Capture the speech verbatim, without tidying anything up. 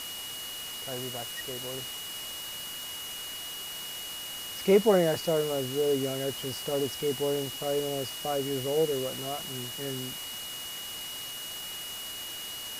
Trying to be back to skateboarding. Skateboarding I started when I was really young. I just started skateboarding probably when I was five years old or whatnot, and, and